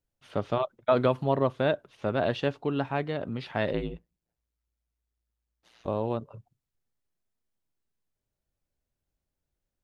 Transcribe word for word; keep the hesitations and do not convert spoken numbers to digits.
فجا في مرة فاق، فبقى شاف كل حاجة مش حقيقية. فهو